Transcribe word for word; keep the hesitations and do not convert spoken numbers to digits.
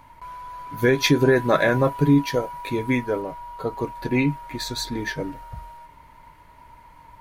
Več je vredna ena priča, ki je videla, kakor tri, ki so slišali.